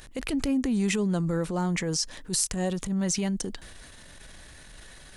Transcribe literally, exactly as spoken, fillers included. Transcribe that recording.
It contained the usual number of loungers, who stared at him as he entered.